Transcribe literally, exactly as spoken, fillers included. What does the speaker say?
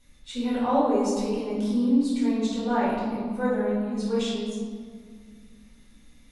She had always taken a keen, strange delight in furthering his wishes.